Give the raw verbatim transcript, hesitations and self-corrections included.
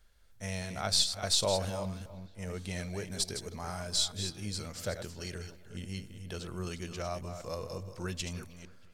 And I, I saw him, you know, again, witnessed it with my eyes. He's an effective leader. He, he does a really good job of, of, of bridging